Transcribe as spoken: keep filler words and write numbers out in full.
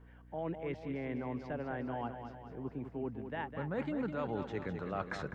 on S E N on Saturday night. We're looking forward to that. We're making the double chicken deluxe at